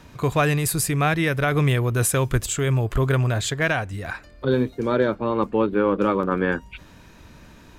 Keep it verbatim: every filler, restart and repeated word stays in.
Ko hvaljeni Isus i Marija, drago mi je evo da se opet čujemo u programu našega radija. Hvaljeni si Marija, hvala na poziv, evo drago nam je